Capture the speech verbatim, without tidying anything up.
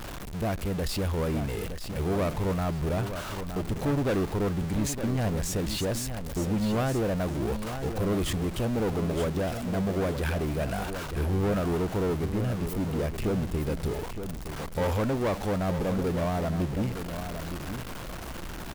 thaa kenda cia hwaĩ-inĩ gũgakorwo na mbura, ũtukũ ũrugarĩ ũkorwo degrees inyanya Celsius, ũgunyu wa rĩera naguo ũkorwo gĩcunjĩ kĩa mĩrongo mũgwanja na mũgwanja harĩ igana, rũhuho naruo rũkorwo rũgĩthiĩ na thibindi ya kilomita ithatũ. Oho nĩ gũgakorwo na mbura mũthenya wa Aramithi